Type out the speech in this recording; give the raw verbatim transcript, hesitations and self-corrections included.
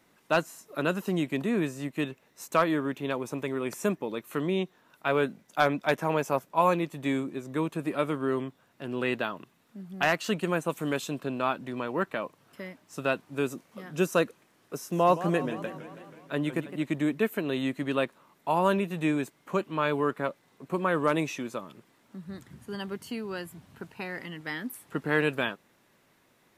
that's another thing you can do is you could start your routine out with something really simple. Like for me, I would I'm, I tell myself all I need to do is go to the other room and lay down. Mm-hmm. I actually give myself permission to not do my workout. Okay. So that there's yeah. just like a small, small commitment there. And you could you could do it differently. You could be like, all I need to do is put my workout, put my running shoes on. Mm-hmm. So the number two was prepare in advance. Prepare in advance.